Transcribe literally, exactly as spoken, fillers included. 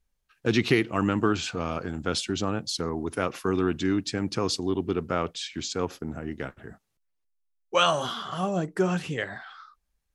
educate our members uh, and investors on it. So without further ado, Tim, tell us a little bit about yourself and how you got here. Well, how I got here.